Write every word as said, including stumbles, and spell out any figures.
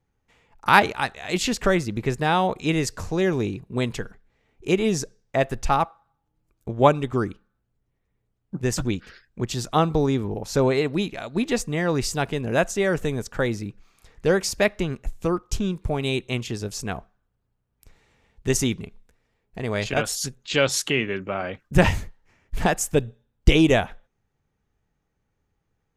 I, I it's just crazy because now it is clearly winter. It is at the top one degree this week, which is unbelievable. So it, we we just narrowly snuck in there. That's the other thing that's crazy. They're expecting thirteen point eight inches of snow this evening. Anyway, just that's, just skated by. That, that's the data.